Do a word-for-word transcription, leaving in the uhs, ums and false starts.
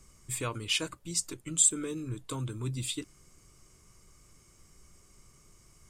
Fermer chaque piste une semaine le temps de modifier